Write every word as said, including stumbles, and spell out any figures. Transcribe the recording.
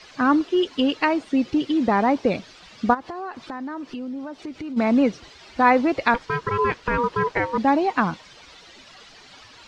ᱟᱢ ᱠᱤ ᱮ ᱟᱭ C T E ᱫᱟᱨᱟᱭᱛᱮ ᱵᱟᱛᱟᱣᱟᱜ ᱥᱟᱱᱟᱢ ᱤᱭᱩᱱᱤᱵᱷᱟᱨᱥᱤᱴᱤ ᱢᱮᱱᱮᱡᱰ ᱯᱨᱟᱭᱵᱷᱮᱴ ᱟᱥᱲᱟ ᱠᱚᱨᱮᱱᱟᱜ ᱛᱟᱹᱞᱤᱠᱟᱢ ᱮᱢ ᱫᱟᱲᱮᱭᱟᱜᱼᱟ ?